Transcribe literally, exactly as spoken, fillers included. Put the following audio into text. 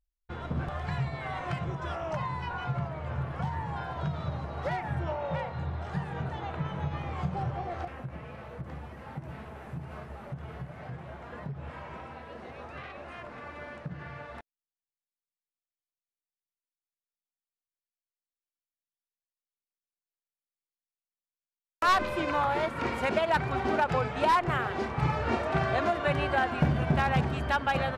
Máximo es, se ve la cultura boliviana. Hemos venido a disfrutar, aquí están bailando.